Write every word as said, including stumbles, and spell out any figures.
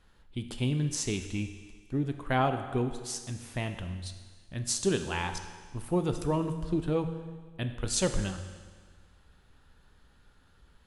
He came in safety through the crowd of ghosts and phantoms, and stood at last before the throne of Pluto and Proserpina.